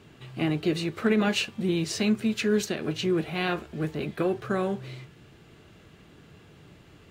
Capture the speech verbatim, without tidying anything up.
And it gives you pretty much the same features that which you would have with a GoPro.